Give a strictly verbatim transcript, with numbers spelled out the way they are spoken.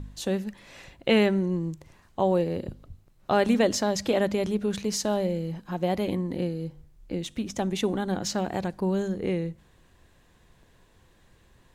surfe. Øhm, og, øh, og alligevel så sker der det, at lige pludselig så øh, har hverdagen øh, øh, spist ambitionerne, og så er der gået... Øh,